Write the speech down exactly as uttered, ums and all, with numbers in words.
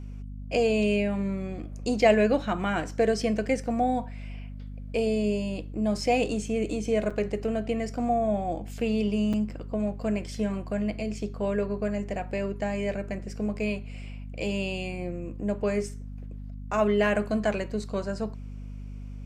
Em, y ya luego jamás, pero siento que es como, eh, no sé, y si, y si de repente tú no tienes como feeling, como conexión con el psicólogo, con el terapeuta, y de repente es como que em, no puedes hablar o contarle tus cosas o